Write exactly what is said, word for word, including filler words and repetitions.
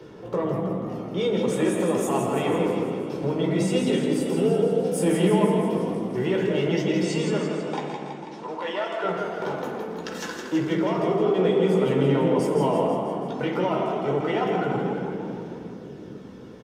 Утром и непосредственно сам прием. Мунигаситель, ствол, цевье, верхний и нижний ресивер, рукоятка и приклад выполнены из алюминиевого сплава. Приклад и рукоятка